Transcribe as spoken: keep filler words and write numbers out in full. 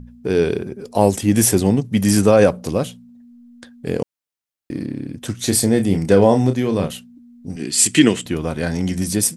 E, altı yedi sezonluk bir dizi daha yaptılar. E, e, Türkçesi ne diyeyim? Devam mı diyorlar? E, spin-off diyorlar yani İngilizcesi.